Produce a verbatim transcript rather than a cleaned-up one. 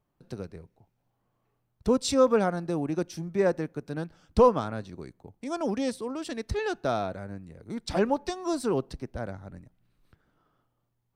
가 되었고, 더 취업을 하는데 우리가 준비해야 될 것들은 더 많아지고 있고, 이거는 우리의 솔루션이 틀렸다라는 이야기. 잘못된 것을 어떻게 따라하느냐.